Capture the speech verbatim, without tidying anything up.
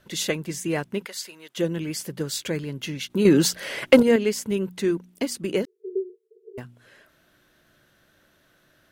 Shank is the Adnik, senior journalist at the Australian Jewish News, and you're listening to S B S.